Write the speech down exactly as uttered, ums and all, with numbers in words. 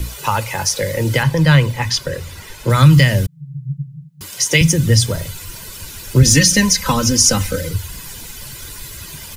podcaster and death and dying expert, Ramdev, states it this way: resistance causes suffering.